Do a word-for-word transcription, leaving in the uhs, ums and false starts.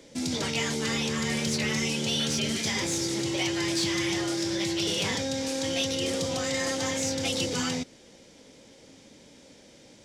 Pluck out my eyes, grind me to dust. Bear my child, lift me up, make you one of us, make you part.